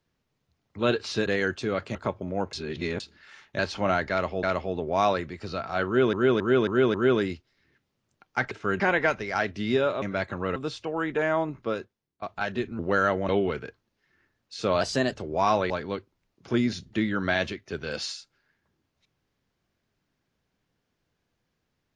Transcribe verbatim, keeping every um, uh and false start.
let it sit a day or two. I came a couple more gifts. That's when I got a hold got a hold of Wally, because I, I really, really, really, really, really, I could for kind of got the idea of came back and wrote the story down, but I didn't know where I want to go with it. So I sent it to Wally, like, look, please do your magic to this.